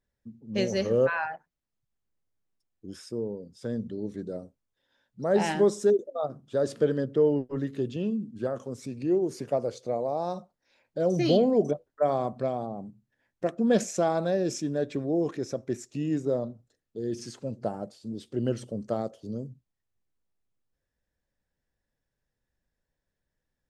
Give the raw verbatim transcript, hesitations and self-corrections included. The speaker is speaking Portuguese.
reservar. Isso, sem dúvida. Mas É. você já, já experimentou o LinkedIn? Já conseguiu se cadastrar lá? É um bom Sim, lugar para para começar, né? Esse network, essa pesquisa, esses contatos, os primeiros contatos, né?